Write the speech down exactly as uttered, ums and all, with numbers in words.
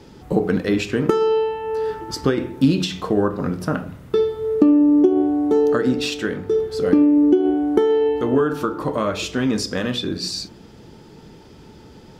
open A string. Let's play each chord one at a time. Or each string, sorry. The word for uh, string in Spanish is